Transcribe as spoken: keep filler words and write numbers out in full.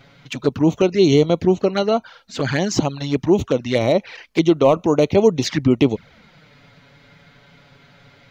चूंकि प्रूफ कर दिया, ये हमें प्रूफ करना था, सो हैंस हमने ये प्रूफ कर दिया है कि जो डॉट प्रोडक्ट है वो डिस्ट्रीब्यूटिव हो।